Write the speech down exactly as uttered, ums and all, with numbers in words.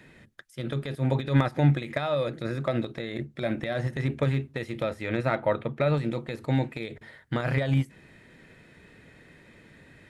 Siento que es un poquito más complicado, entonces cuando te planteas este tipo de de situaciones a corto plazo, siento que es como que más realista